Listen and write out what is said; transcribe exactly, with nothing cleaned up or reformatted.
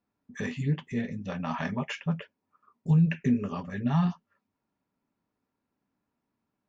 erhielt er in seiner Heimatstadt und in Ravenna